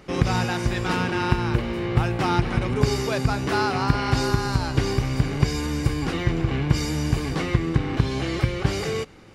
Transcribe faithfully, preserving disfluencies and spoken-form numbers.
Toda la semana al pájaro brujo espantaba.